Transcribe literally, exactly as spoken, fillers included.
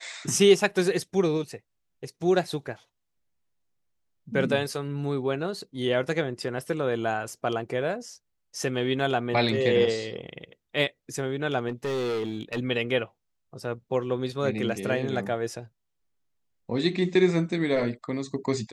Sí, exacto, es, es puro dulce, es pura azúcar. Pero Mm. también son muy buenos. Y ahorita que mencionaste lo de las palanqueras, se me vino a la Palenqueras, mente, eh, se me vino a la mente el, el merenguero. O sea, por lo mismo de que las traen en la merenguero. cabeza. Oye, qué interesante, mira, ahí conozco cositas.